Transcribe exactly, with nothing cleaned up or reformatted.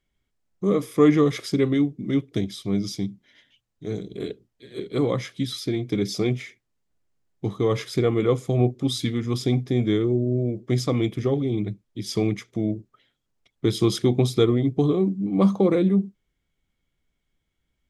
Ah, Freud eu acho que seria meio, meio tenso, mas assim, é, é, é, eu acho que isso seria interessante, porque eu acho que seria a melhor forma possível de você entender o pensamento de alguém, né? E são, tipo, pessoas que eu considero importantes. Marco Aurélio,